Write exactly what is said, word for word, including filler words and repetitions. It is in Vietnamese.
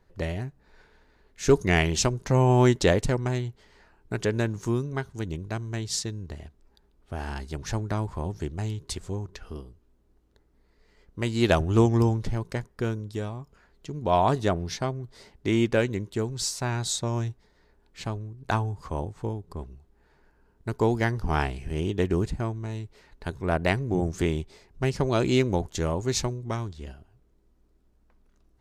đẻ. Suốt ngày sông trôi chảy theo mây, nó trở nên vướng mắc với những đám mây xinh đẹp, và dòng sông đau khổ vì mây thì vô thường. Mây di động luôn luôn theo các cơn gió. Chúng bỏ dòng sông đi tới những chốn xa xôi. Sông đau khổ vô cùng. Nó cố gắng hoài hủy để đuổi theo mây. Thật là đáng buồn vì mây không ở yên một chỗ với sông bao giờ.